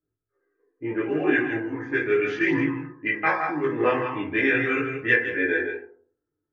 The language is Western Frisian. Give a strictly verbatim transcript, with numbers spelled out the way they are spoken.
Yn de oaljekoekoek sit in maskyne dy't acht oeren lang yn Bearenburg wjekt binne.